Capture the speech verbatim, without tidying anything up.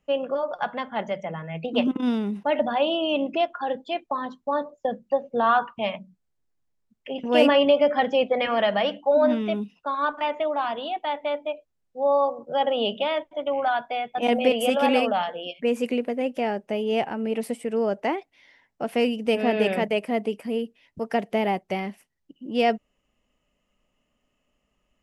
तो इनको अपना खर्चा चलाना है, ठीक है। हम्म। बट भाई इनके खर्चे पांच पांच दस दस लाख हैं। इसके वही। महीने के खर्चे इतने हो रहे हैं भाई, कौन से हम्म। कहाँ पैसे उड़ा रही है, पैसे ऐसे वो कर रही है क्या, ऐसे जो उड़ाते हैं सच यार में रियल वाले बेसिकली उड़ा रही है। बेसिकली पता है क्या होता है, ये अमीरों से शुरू होता है और फिर देखा देखा हम्म। देखा दिखाई वो करते रहते हैं। ये अब